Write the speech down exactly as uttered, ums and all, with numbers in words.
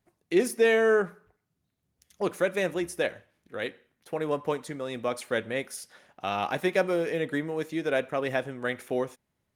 is there, look, Fred VanVleet's there, right? twenty-one point two million bucks Fred makes. Uh, I think I'm a, in agreement with you that I'd probably have him ranked fourth